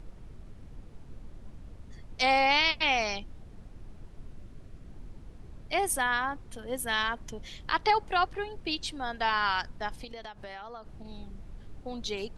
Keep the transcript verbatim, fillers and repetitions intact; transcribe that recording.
É, exato, exato. Até o próprio impeachment da, da filha da Bella com, com o Jacob